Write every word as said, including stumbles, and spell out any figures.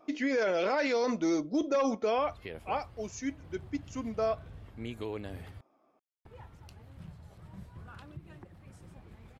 Situé dans le rayon de Gudauta, à au sud de Pitsunda.